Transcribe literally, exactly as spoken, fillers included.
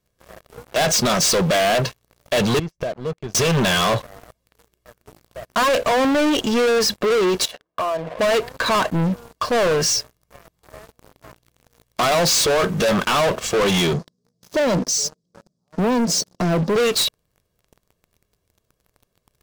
That's not so bad. At least that look is in now. I only use bleach on white cotton clothes. I'll sort them out for you. Thanks. Once I bleach